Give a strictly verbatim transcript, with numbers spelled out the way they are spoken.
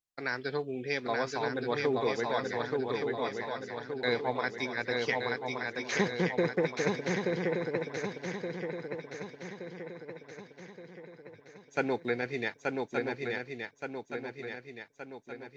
น้ำจะท่วมกรุงเทพเราก็ซ้อมเป็นวัตถุไว้ก่อนวัตถุไว้ก่อนไว้ก่อนเออพอมาจริงอาจจะเขียนมาจริงอาจจะเขียนพอมาจริงสนุกเลยนะทีเนี้ยสนุกเลยนะทีเนี้ยทีเนี้ยสนุกเลยนะทีเนี้ยทีเนี้ยสนุกเลยนะ